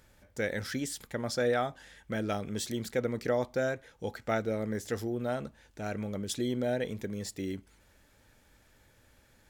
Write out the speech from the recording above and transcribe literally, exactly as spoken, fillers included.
en schism kan man säga mellan muslimska demokrater och Biden-administrationen, där många muslimer, inte minst i